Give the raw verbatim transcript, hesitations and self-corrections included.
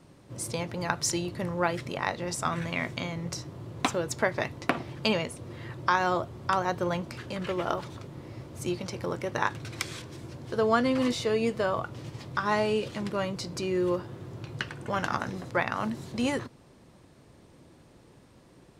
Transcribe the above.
Stamping Up so you can write the address on there, and so it's perfect. Anyways, I'll I'll add the link in below so you can take a look at that. For the one I'm going to show you though, I am going to do one on brown. These